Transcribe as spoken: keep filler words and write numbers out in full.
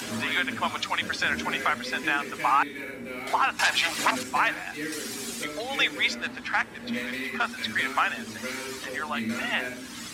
So you had to come up with twenty percent or twenty-five percent down to buy. A lot of times you won't buy that. The only reason it's attractive to you is because it's creative financing. And you're like, man,